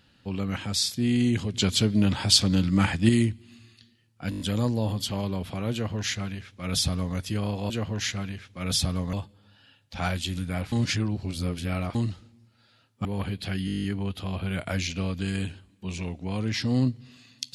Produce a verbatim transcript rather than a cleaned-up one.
عالم هستی حجت ابن الحسن المهدی عجل الله تعالی فرجه الشریف بر سلامتی آقا جه الشریف بر سلامتی تعجیل در فنش روح و زوجرهون و باه طیب و طاهر اجداد بزرگوارشون